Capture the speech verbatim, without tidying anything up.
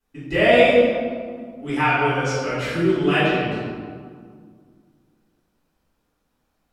Today, we have with us a true legend.